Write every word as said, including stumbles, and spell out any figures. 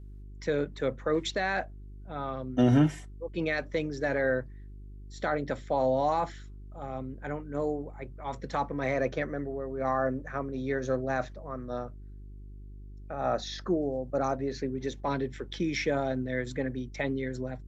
to to approach that. Um, mm-hmm. Looking at things that are starting to fall off. Um, I don't know, I, off the top of my head, I can't remember where we are and how many years are left on the uh, school, but obviously we just bonded for Keisha, and there's going to be ten years left